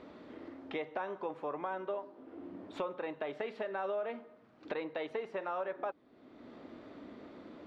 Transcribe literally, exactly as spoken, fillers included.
que están conformando, son treinta y seis senadores, treinta y seis senadores